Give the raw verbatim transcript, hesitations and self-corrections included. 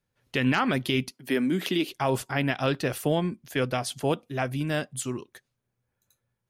Der Name geht vermutlich auf eine alte Form für das Wort Lawine zurück.